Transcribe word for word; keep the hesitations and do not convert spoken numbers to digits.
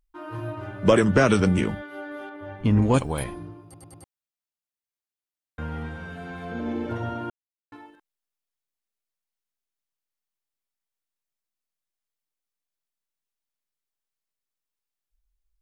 But I'm better than you. In what way?